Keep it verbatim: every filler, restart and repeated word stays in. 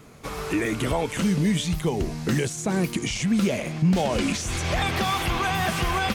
Les Grands Crus musicaux, le cinq juillet, Moist.